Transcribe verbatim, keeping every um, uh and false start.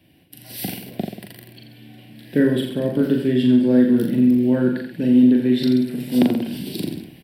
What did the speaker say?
There was proper division of labor in the work they individually performed.